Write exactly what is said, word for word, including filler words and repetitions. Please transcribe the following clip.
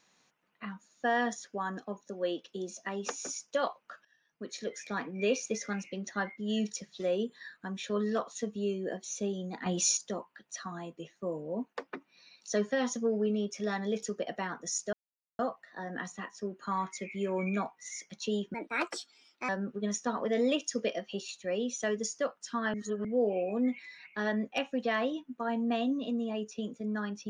Our first one of the week is a stock, which looks like this. This one's been tied beautifully. I'm sure lots of you have seen a stock tie before. So first of all, we need to learn a little bit about the stock, um, as that's all part of your Knots achievement badge. Um, we're going to start with a little bit of history. So the stock ties were worn um, every day by men in the eighteenth and nineteenth